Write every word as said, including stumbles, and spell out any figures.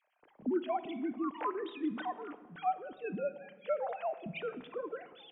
We're talking with your partners to be covered. God, this is a federal health insurance program.